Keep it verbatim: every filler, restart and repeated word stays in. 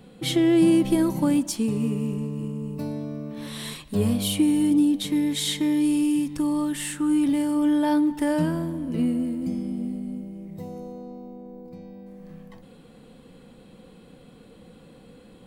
是一片灰烬，也许你只是一朵属于流浪的云。